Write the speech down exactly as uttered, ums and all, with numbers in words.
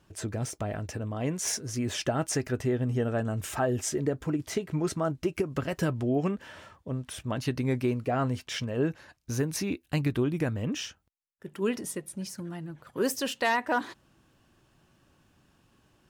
Zu Gast bei Antenne Mainz. Sie ist Staatssekretärin hier in Rheinland-Pfalz. In der Politik muss man dicke Bretter bohren und manche Dinge gehen gar nicht schnell. Sind Sie ein geduldiger Mensch? Geduld ist jetzt nicht so meine größte Stärke.